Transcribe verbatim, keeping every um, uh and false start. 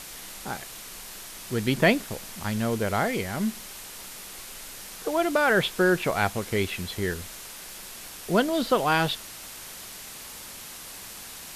I would be thankful. I know that I am. But what about our spiritual applications here? When was the last